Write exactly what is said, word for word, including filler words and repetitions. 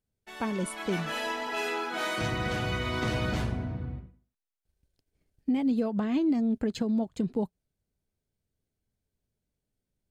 Palestine អ្នកនយោបាយនឹងប្រជុំមុខចំពោះ